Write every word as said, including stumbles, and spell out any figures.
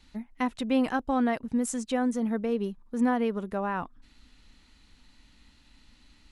after being up all night with Missus Jones and her baby, was not able to go out.